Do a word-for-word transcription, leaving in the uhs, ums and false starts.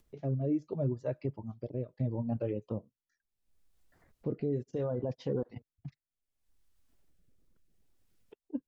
a una disco me gusta que pongan perreo, que pongan reggaetón, porque se baila chévere.